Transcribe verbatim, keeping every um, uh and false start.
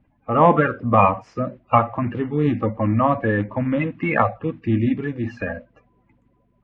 Robert Butts ha contribuito con note e commenti a tutti i libri di Seth.